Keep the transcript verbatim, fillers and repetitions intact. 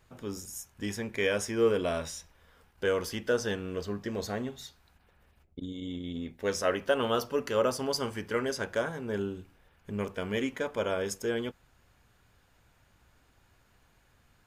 Pues dicen que ha sido de las peorcitas en los últimos años. Y pues ahorita nomás porque ahora somos anfitriones acá en el en Norteamérica para este año.